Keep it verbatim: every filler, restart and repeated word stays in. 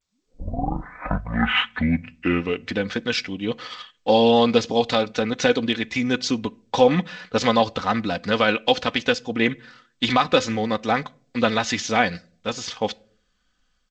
äh, wieder im Fitnessstudio. Und das braucht halt seine Zeit, um die Routine zu bekommen, dass man auch dran bleibt, ne? Weil oft habe ich das Problem, ich mache das einen Monat lang und dann lasse ich es sein. Das ist oft.